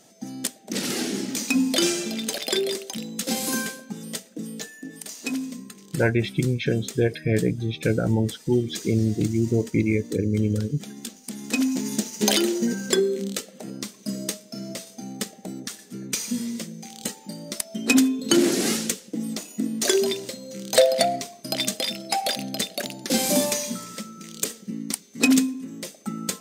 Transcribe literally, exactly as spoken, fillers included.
The distinctions that had existed among schools in the Edo period were minimized.